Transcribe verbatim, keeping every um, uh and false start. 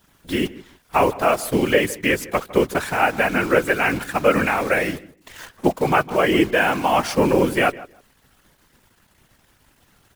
دي او تاسو له اس پی اس پښتو څخه د نن ورځې لاند خبرونه اورئ. حکومت وايي د معاشونو زیات